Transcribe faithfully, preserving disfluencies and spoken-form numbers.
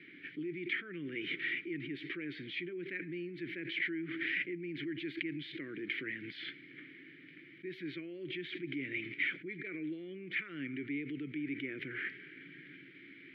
live eternally in his presence. You know what that means, if that's true? It means we're just getting started, friends. This is all just beginning. We've got a long time to be able to be together.